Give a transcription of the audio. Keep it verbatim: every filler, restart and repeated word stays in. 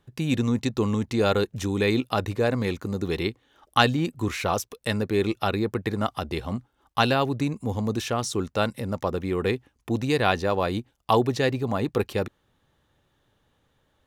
ആയിരത്തി ഇരുന്നൂറ്റി തൊണ്ണൂറ്റിയാറ് ജൂലൈയിൽ അധികാരമേൽക്കുന്നതുവരെ അലി ഗുർഷാസ്പ് എന്ന പേരിൽ അറിയപ്പെട്ടിരുന്ന അദ്ദേഹം അലാവുദ്ദീൻ മുഹമ്മദ് ഷാ സുൽത്താൻ എന്ന പദവിയോടെ പുതിയ രാജാവായി ഔപചാരികമായി പ്രഖ്യാപിക്കപ്പെട്ടു.